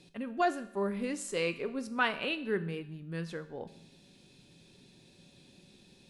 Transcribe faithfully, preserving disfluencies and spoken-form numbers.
And it wasn't for his sake, it was my anger made me miserable.